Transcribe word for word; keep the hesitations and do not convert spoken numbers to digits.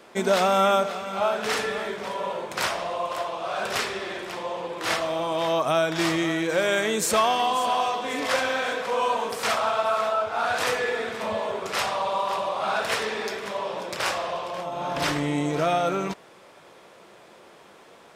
علی ای ساقی کوثر علی مولا علی مولا امیر